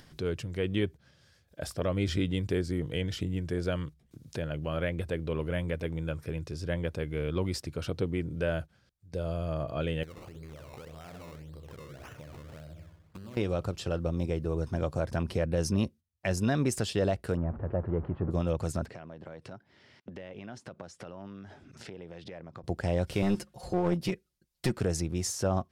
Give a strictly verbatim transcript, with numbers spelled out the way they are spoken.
töltsünk együtt. Ezt a Rami is így intézi, én is így intézem. Tényleg van rengeteg dolog, rengeteg mindent kell intézni, rengeteg logisztika, stb. De, de a, a lényeg... Éval kapcsolatban még egy dolgot meg akartam kérdezni. Ez nem biztos, hogy a legkönnyebb, tehát lehet, hogy egy kicsit gondolkoznod kell majd rajta. De én azt tapasztalom fél éves gyermekapukájaként, hogy tükrözi vissza